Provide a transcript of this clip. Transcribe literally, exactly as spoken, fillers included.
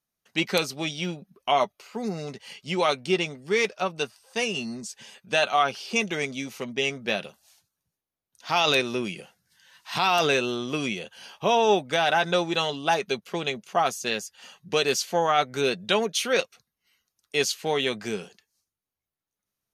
Because when you are pruned, you are getting rid of the things that are hindering you from being better. Hallelujah. Hallelujah. Oh, God, I know we don't like the pruning process, but it's for our good. Don't trip. It's for your good.